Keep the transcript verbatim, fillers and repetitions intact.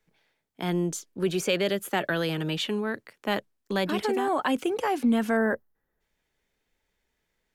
And would you say that it's that early animation work that led you to that? I don't know. I think I've never